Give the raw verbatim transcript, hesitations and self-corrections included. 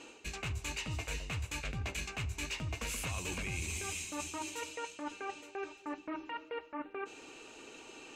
Follow me.